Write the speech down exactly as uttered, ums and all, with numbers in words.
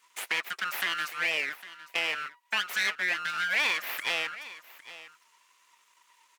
That's a concern as well. Um, for example, in the U S, um,